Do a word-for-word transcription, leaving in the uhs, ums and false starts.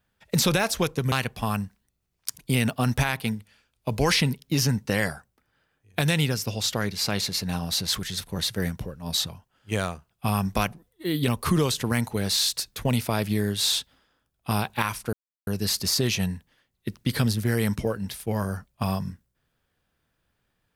And so that's what the relied upon in unpacking. Abortion isn't there. Yeah. And then he does the whole stare decisis analysis, which is, of course, very important also. Yeah. Um, but, you know, kudos to Rehnquist, twenty-five years uh, after this decision, it becomes very important for um,